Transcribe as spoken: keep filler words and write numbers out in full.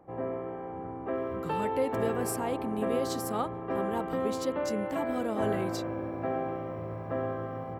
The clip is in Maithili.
घटैत व्यावसायिक निवेशसँ हमरा भविष्यक चिन्ता भऽ रहल अछि।